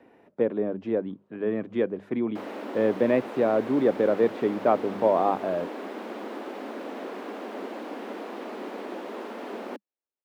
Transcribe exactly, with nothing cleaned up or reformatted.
per l'energia, di, l'energia del Friuli eh, Venezia Giulia, per averci aiutato un po' a... Eh,